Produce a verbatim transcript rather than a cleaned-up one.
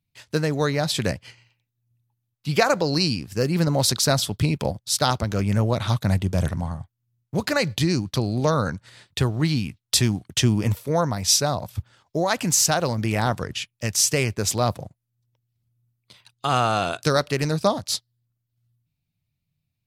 than they were yesterday. You got to believe that even the most successful people stop and go, you know what? How can I do better tomorrow? What can I do to learn, to read, to, to inform myself? Or I can settle and be average and stay at this level. Uh, They're updating their thoughts.